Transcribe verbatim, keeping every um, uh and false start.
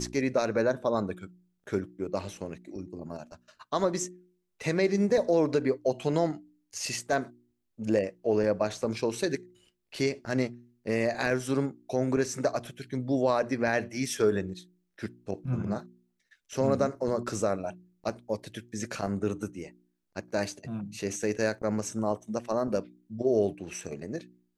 askeri darbeler falan da kö- körüklüyor daha sonraki uygulamalarda. Ama biz temelinde orada bir otonom sistemle olaya başlamış olsaydık ki hani e, Erzurum Kongresi'nde Atatürk'ün bu vaadi verdiği söylenir Kürt toplumuna. Hmm. Sonradan ona kızarlar. At- Atatürk bizi kandırdı diye. Hatta işte hmm. Şeyh Said ayaklanmasının altında falan da bu olduğu söylenir.